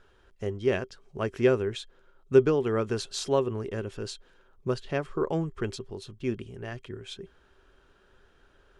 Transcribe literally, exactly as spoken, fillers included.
And yet, like the others, the builder of this slovenly edifice must have her own principles of beauty and accuracy.